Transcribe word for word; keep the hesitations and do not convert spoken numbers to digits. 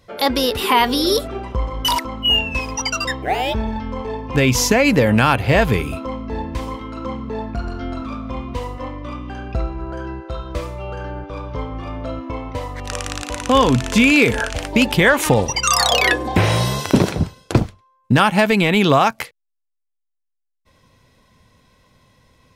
A bit heavy? They say they're not heavy. Oh dear! Be careful! Not having any luck?